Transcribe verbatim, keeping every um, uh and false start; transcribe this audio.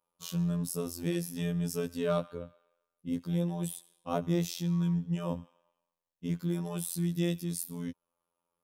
созвездиями зодиака, и клянусь обещанным днем, и клянусь свидетельствующим